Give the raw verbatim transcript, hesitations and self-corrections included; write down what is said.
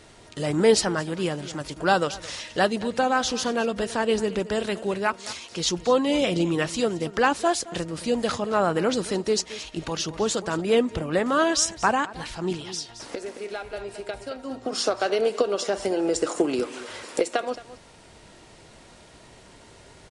la inmensa mayoría de los matriculados. La diputada Susana López Ares del P P recuerda que supone eliminación de plazas, reducción de jornada de los docentes y, por supuesto, también problemas para las familias. Es decir, la planificación de un curso académico no se hace en el mes de julio. Estamos